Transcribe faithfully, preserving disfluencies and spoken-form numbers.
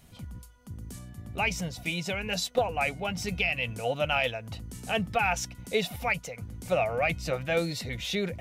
License fees are in the spotlight once again in Northern Ireland, and Basque is fighting for the rights of those who shoot